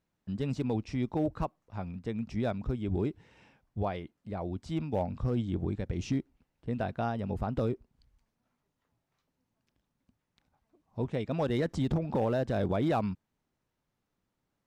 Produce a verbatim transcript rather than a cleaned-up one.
行政事務處高級行政主任區議會為油尖旺區議會嘅秘書。請大家有冇反對？好嘅，咁我哋一致通過呢，就係委任